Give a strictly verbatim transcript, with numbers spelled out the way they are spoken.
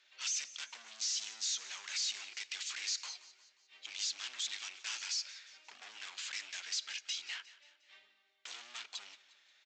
Acepta como incienso la oración que te ofrezco y mis manos levantadas como una ofrenda vespertina. Toma con